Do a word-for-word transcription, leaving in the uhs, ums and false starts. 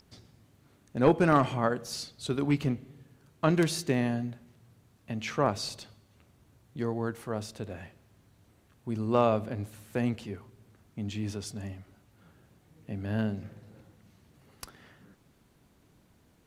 and open our hearts so that we can understand and trust your word for us today. We love and thank you in Jesus' name. Amen.